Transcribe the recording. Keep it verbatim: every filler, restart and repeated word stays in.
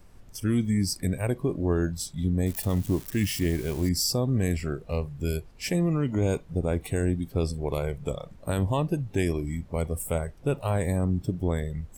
Through these inadequate words, you may come to appreciate at least some measure of the shame and regret that I carry because of what I have done. I am haunted daily by the fact that I am to blame